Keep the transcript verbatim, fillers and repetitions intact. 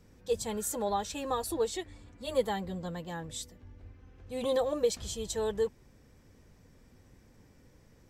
geçen isim olan Şeyma Subaşı yeniden gündeme gelmişti. Düğününe on beş kişiyi çağırdığı